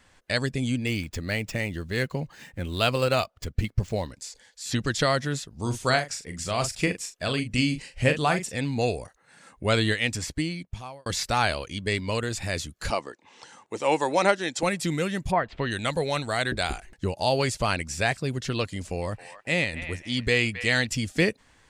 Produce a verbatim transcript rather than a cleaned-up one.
Everything you need to maintain your vehicle and level it up to peak performance. Superchargers, roof racks, exhaust kits, L E D headlights, and more. Whether you're into speed, power, or style, eBay Motors has you covered. With over one hundred twenty-two million parts for your number one ride or die, you'll always find exactly what you're looking for. And with eBay Guarantee Fit,